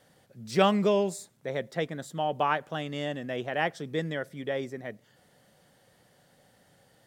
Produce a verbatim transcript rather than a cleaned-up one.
jungles. They had taken a small biplane in, and they had actually been there a few days and had